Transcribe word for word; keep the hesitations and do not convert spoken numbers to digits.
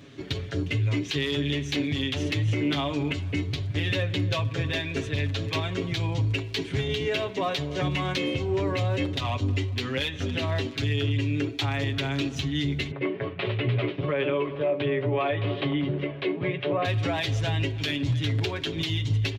Long sailors Missus now, eleven up with them said on you. Three a bottom and four a top. The rest are playing hide and seek. Spread out a big white sheet with white rice and plenty goat meat.